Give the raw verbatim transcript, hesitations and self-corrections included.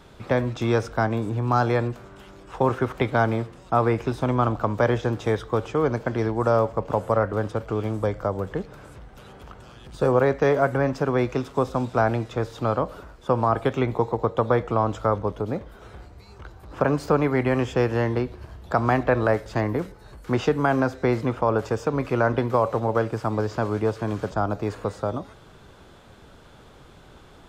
Ten GS కానీ Himalayan four fifty కానీ ఆ వెహికల్స్ని మనం కంపారిజన్ చేసుకోవచ్చు, ఎందుకంటే ఇది కూడా ఒక ప్రాపర్ అడ్వెంచర్ టూరింగ్ బైక్ కాబట్టి. సో ఎవరైతే అడ్వెంచర్ వెహికల్స్ కోసం ప్లానింగ్ చేస్తున్నారో సో మార్కెట్లో ఇంకొక కొత్త బైక్ లాంచ్ కాబోతుంది. ఫ్రెండ్స్తోని వీడియోని షేర్ చేయండి, కమెంట్ అండ్ లైక్ చేయండి. మిషన్ మ్యాడ్నెస్ పేజ్ని ఫాలో చేస్తే మీకు ఇలాంటి ఇంకా ఆటోమొబైల్కి సంబంధించిన వీడియోస్ నేను ఇంకా చాలా తీసుకొస్తాను.